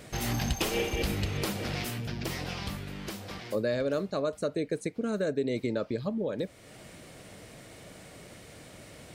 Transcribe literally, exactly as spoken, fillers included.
හොඳයි එහෙනම් තවත් සතියක සිකුරාදා දිනයකින් අපි හමුවන්නේ